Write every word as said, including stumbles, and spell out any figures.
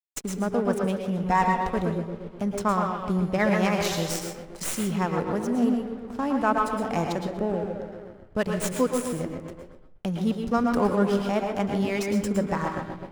His mother was making a battered pudding, and Tom, being very anxious to see how it was made, climbed up to the edge of the bowl. But his foot slipped, and he plumped over head and ears into the batter,